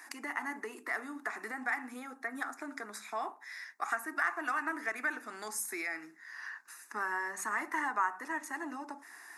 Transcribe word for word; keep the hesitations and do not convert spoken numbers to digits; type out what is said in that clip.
كده انا اتضايقت قوي، وتحديدا بقى ان هي والتانية اصلا كانوا صحاب، وحسيت بقى عارفه اللي هو انا الغريبه اللي في النص يعني. فساعتها بعت لها رساله اللي هو طب